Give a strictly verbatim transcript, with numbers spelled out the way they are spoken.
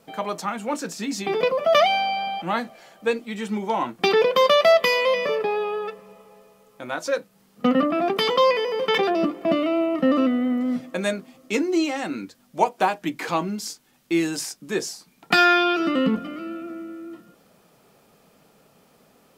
a couple of times. Once it's easy, right, then you just move on. And that's it. And then, in the end, what that becomes is this.